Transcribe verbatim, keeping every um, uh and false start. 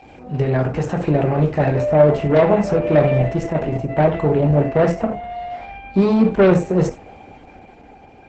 de la Orquesta Filarmónica del Estado de Chihuahua, soy clarinetista principal cubriendo el puesto y pues